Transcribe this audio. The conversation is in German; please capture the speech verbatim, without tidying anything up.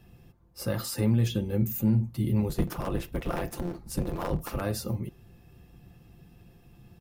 Sechs himmlische Nymphen, die ihn musikalisch begleiten, sind im Halbkreis um ihn.